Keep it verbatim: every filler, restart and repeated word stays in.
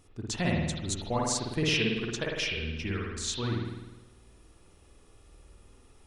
The tent was quite sufficient protection during sleep.